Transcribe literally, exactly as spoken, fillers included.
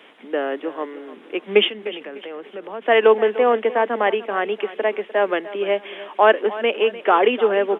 जो हम एक मिशन पे निकलते हैं, उसमें बहुत सारे लोग मिलते हैं, उनके साथ हमारी कहानी किस तरह किस तरह बनती है। और उसमें एक गाड़ी जो है वो